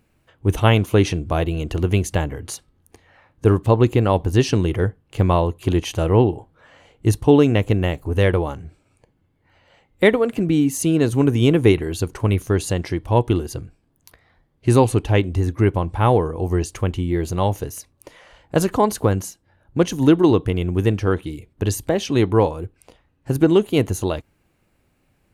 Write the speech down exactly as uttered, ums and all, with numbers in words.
with high inflation biting into living standards. The Republican opposition leader, Kemal Kılıçdaroğlu, is polling neck and neck with Erdogan. Erdogan can be seen as one of the innovators of twenty-first century populism. He's also tightened his grip on power over his twenty years in office. As a consequence, much of liberal opinion within Turkey, but especially abroad, has been looking at this election